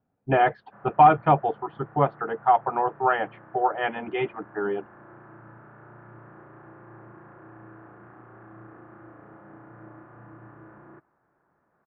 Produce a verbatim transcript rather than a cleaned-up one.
Next, the five couples were sequestered at Copper North Ranch for an engagement period.